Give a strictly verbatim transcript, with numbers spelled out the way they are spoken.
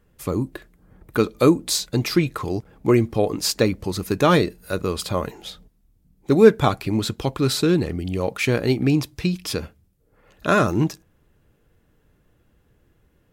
folk, because oats and treacle were important staples of the diet at those times. The word Parkin was a popular surname in Yorkshire and it means Peter. And